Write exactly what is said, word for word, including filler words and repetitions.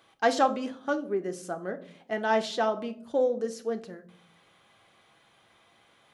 I shall be hungry this summer, and I shall be cold this winter.